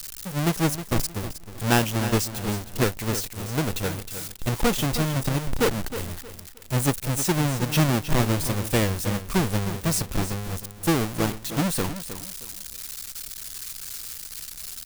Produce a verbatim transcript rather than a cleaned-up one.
Nicholas whispered, imagining this to be characteristically military, and questioned him with an important air, as if considering the general progress of affairs and approving or disapproving with full right to do so.